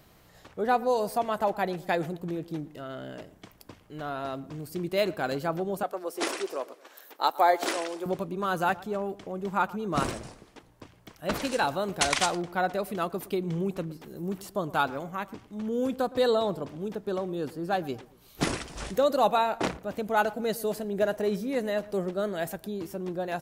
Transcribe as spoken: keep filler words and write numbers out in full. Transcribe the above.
Eu já vou só matar o carinha que caiu junto comigo aqui uh, na, no cemitério, cara. E já vou mostrar pra vocês aqui, tropa. A parte onde eu vou pra Bimazar, que é onde o hack me mata. Aí eu fiquei gravando, cara, o cara até o final, que eu fiquei muito, muito espantado. É um hack muito apelão, tropa, muito apelão mesmo, vocês vão ver. Então, tropa, a, a temporada começou, se não me engano, há três dias, né? Eu tô jogando, essa aqui, se não me engano, é a